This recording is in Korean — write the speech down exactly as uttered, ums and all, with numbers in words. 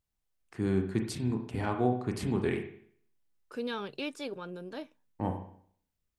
그, 그 친구, 걔하고 그 친구들이. 그냥 일찍 왔는데? 어.